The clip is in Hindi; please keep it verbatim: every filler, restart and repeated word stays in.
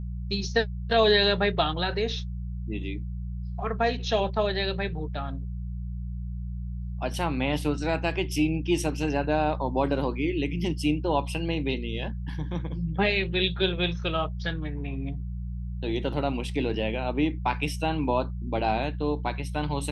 तीसरा हो जाएगा भाई बांग्लादेश। जी जी। और भाई चौथा हो जाएगा भाई भूटान। अच्छा, मैं सोच रहा था कि चीन की सबसे ज्यादा बॉर्डर होगी, लेकिन चीन तो ऑप्शन में ही भी नहीं है। भाई बिल्कुल बिल्कुल ऑप्शन में नहीं है। तो ये तो थोड़ा मुश्किल हो जाएगा। अभी पाकिस्तान बहुत बड़ा है, तो पाकिस्तान हो